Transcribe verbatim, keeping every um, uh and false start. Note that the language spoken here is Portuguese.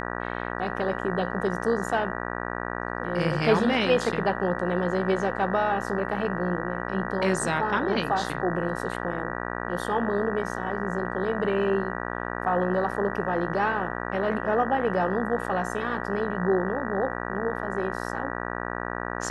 é aquela que dá conta de tudo, sabe? É, é, que a gente pensa que dá conta, né? Mas às vezes acaba sobrecarregando, né? Então eu não faço cobranças com ela. Eu só mando mensagem dizendo que eu lembrei, falando, ela falou que vai ligar, ela, ela vai ligar, eu não vou falar assim, ah, tu nem ligou, não vou, não vou fazer isso, sabe?